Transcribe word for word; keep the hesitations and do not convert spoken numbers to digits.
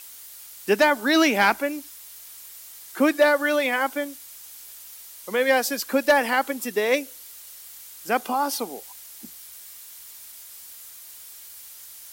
Did that really happen? Could that really happen? Or maybe I ask this, could that happen today? Is that possible?